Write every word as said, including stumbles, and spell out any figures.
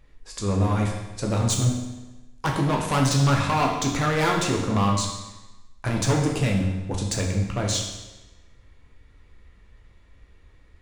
Still alive, said the huntsman. I could not find it in my heart to carry out your commands. And he told the king what had taken place.